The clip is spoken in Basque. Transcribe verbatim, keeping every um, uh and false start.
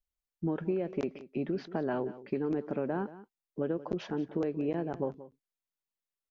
Murgiatik hiruzpalau kilometrora Oroko santuegia dago.